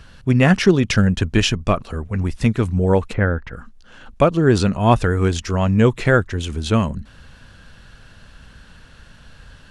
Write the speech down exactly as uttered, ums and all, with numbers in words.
We naturally turn to Bishop Butler when we think of moral character. Butler is an author who has drawn no characters of his own.